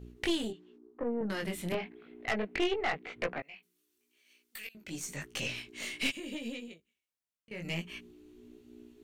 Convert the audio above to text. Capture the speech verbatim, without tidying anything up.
ピーというのはですね、あのピーナッツとかね、グリーンピースだっけっていうね、